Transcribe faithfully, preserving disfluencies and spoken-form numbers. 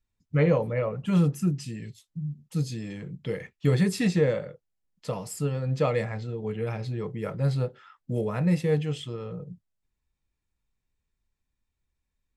没有没有，就是自己自己对，有些器械找私人教练还是我觉得还是有必要，但是我玩那些就是